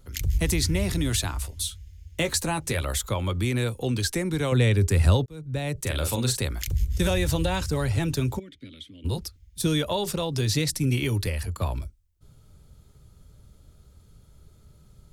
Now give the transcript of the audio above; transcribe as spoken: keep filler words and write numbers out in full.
Het is negen uur 's avonds. Extra tellers komen binnen om de stembureauleden te helpen bij het tellen van de stemmen. Terwijl je vandaag door Hampton Court Palace wandelt, zul je overal de zestiende eeuw tegenkomen.